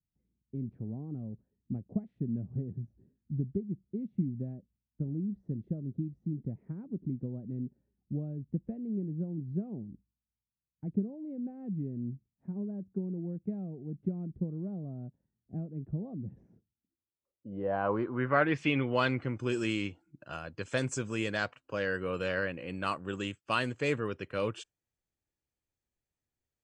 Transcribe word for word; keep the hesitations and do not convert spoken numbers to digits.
in Toronto. My question, though, is the biggest issue that the Leafs and Sheldon Keefe seemed to have with Mikko Lehtonen was defending in his own zone. I can only imagine how that's going to work out with John Tortorella out in Columbus. Yeah, we, we've already seen one completely uh, defensively inept player go there and, and not really find the favor with the coach.